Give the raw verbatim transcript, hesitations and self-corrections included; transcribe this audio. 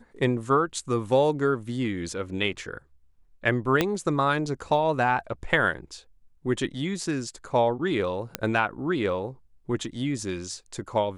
inverts the vulgar views of nature, and brings the mind to call that apparent, which it uses to call real, and that real, which it uses to call